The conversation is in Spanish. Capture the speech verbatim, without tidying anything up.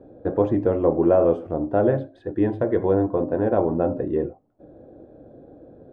Depósitos lobulados frontales se piensa que pueden contener abundante hielo.